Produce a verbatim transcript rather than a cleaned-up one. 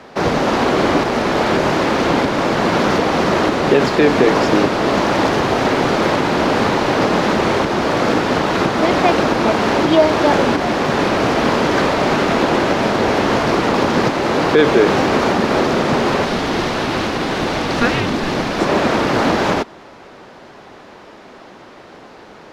Jetzt fehlt Pixel. Hier, da unten. Perfekt.